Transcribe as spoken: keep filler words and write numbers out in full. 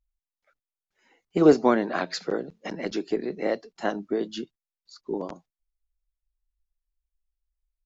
He was born in Oxford and educated at Tonbridge School.